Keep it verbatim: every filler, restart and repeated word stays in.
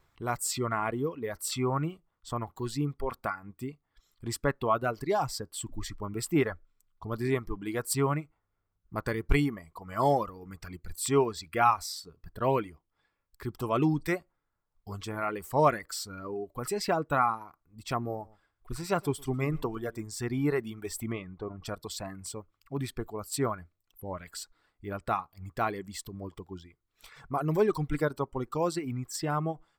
l'azionario, le azioni sono così importanti rispetto ad altri asset su cui si può investire, come ad esempio obbligazioni, materie prime come oro, metalli preziosi, gas, petrolio, criptovalute o in generale forex o qualsiasi altra, diciamo, qualsiasi altro strumento vogliate inserire di investimento in un certo senso o di speculazione. Forex in realtà in Italia è visto molto così. Ma non voglio complicare troppo le cose, iniziamo